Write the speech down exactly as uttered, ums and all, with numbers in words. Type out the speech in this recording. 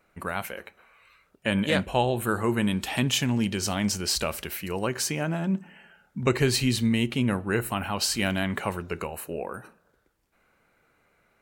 graphic. And, yeah. and Paul Verhoeven intentionally designs this stuff to feel like C N N because he's making a riff on how C N N covered the Gulf War.